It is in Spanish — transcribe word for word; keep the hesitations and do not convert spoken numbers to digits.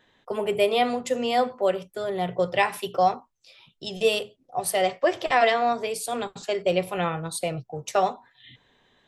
como que tenían mucho miedo por esto del narcotráfico y de, o sea, después que hablamos de eso, no sé, el teléfono, no sé, me escuchó